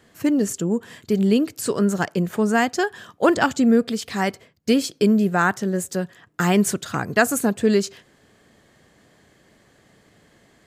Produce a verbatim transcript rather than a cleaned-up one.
findest du den Link zu unserer Infoseite und auch die Möglichkeit, dich in die Warteliste einzutragen. Das ist natürlich